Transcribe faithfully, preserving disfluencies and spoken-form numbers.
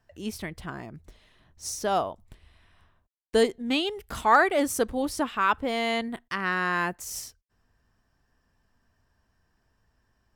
Eastern time. So the main card is supposed to happen at